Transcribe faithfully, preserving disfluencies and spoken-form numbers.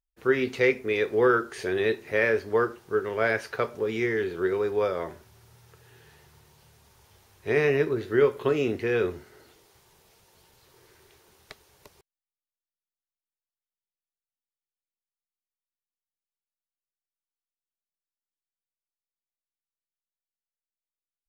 Free Take Me, it works, and it has worked for the last couple of years really well. And it was real clean too.